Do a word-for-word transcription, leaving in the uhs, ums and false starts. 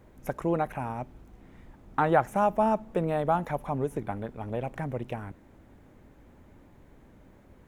สักครู่นะครับอ่ะอยากทราบว่าเป็นไงบ้างครับความรู้สึกหลังหลังได้รับการบริการ